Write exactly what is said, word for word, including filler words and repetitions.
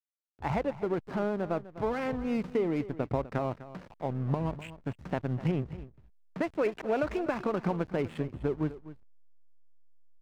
ahead of the return of a brand new series of the podcast on March the seventeenth. This week, we're looking back on a conversation that was